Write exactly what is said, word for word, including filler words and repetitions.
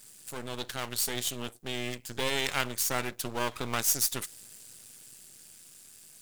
for another conversation with me. Today, I'm excited to welcome my sister